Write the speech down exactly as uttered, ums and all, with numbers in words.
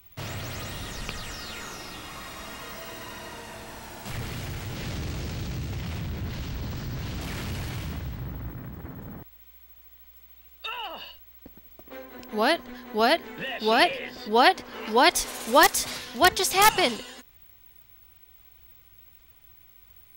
What? What? What? What? What? What? What just happened?